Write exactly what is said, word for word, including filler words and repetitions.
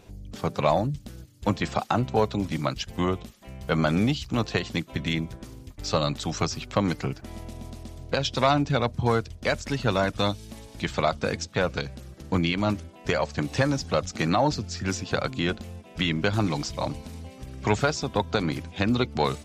Vertrauen und die Verantwortung, die man spürt, wenn man nicht nur Technik bedient, sondern Zuversicht vermittelt. Er ist Strahlentherapeut, ärztlicher Leiter, gefragter Experte und jemand, der auf dem Tennisplatz genauso zielsicher agiert wie im Behandlungsraum. Professor Doktor Med Hendrik Wolf